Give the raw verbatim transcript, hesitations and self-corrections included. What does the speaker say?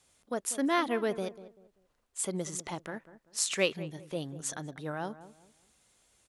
"What's the matter with it?" said Missus Pepper, straightening the things on the bureau.